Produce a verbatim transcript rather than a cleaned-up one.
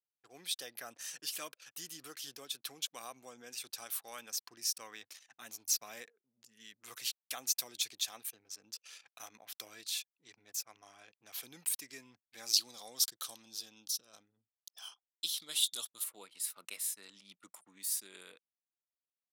rumstenkern. Ich glaube, die, die wirklich die deutsche Tonspur haben wollen, werden sich total freuen, dass Police Story eins und zwei, die wirklich ganz tolle Jackie Chan-Filme sind, ähm, auf Deutsch eben jetzt einmal in einer vernünftigen Version rausgekommen sind. Ähm, ja, Ich möchte noch, bevor ich es vergesse, liebe Grüße